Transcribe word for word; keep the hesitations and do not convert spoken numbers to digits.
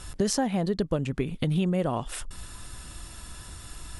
This I handed to Bunderby, and he made off.